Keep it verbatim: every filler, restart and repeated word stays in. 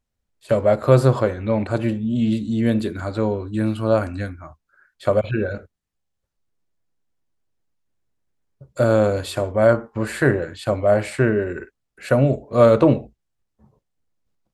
小白咳嗽很严重，他去医医院检查之后，医生说他很健康。小白是人，呃，小白不是人，小白是生物，呃，动物。